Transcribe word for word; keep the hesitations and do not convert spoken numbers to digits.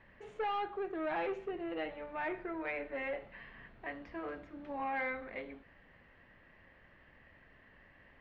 sock with rice in it, and you microwave it until it's warm, and you